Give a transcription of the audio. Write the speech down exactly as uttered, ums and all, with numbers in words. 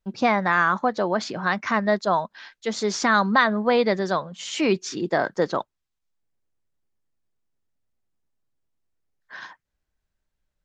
片啊，或者我喜欢看那种就是像漫威的这种续集的这种。